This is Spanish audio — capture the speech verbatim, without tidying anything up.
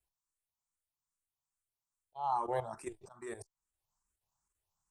Ah, bueno, aquí también.